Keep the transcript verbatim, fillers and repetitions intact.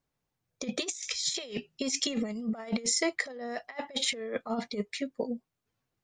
The disc shape is given by the circular aperture of the pupil.